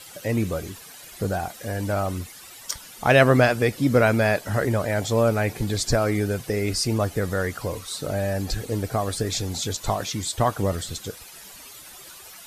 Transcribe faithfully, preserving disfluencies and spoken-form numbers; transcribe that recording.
anybody for that. And um, I never met Vicky, but I met her, you know, Angela, and I can just tell you that they seem like they're very close. And in the conversations, just talk, she's talked about her sister.